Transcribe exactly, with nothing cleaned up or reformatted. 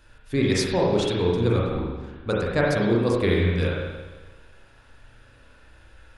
Phileas Fogg wished to go to Liverpool, but the captain would not carry him there.